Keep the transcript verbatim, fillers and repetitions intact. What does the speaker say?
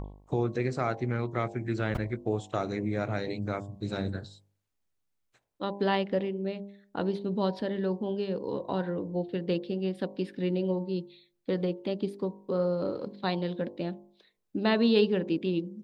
खोलते के साथ ही मेरे को ग्राफिक डिजाइनर की पोस्ट आ गई, we are hiring graphic designers. तो अप्लाई कर इनमें। अब इसमें बहुत सारे लोग होंगे औ- और वो फिर देखेंगे, सबकी स्क्रीनिंग होगी। फिर देखते हैं किसको फाइनल करते हैं। मैं भी यही करती थी।